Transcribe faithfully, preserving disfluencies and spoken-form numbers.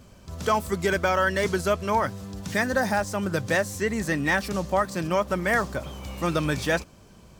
Don't forget about our neighbors up north. Canada has some of the best cities and national parks in North America, from the majestic